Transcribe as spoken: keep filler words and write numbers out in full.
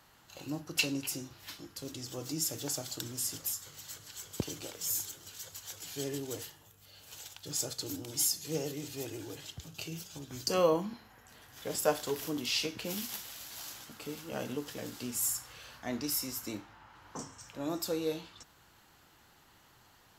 I've not put anything into this, but this I just have to mix it. Okay, guys, very well. Just have to mix very, very well. Okay, so just have to open the shaking. Okay, yeah, it look like this, and this is the Donato here.